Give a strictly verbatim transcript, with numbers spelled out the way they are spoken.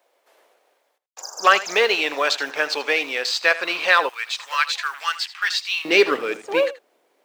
Like many in western Pennsylvania, Stephanie Halowich watched her once pristine neighborhood be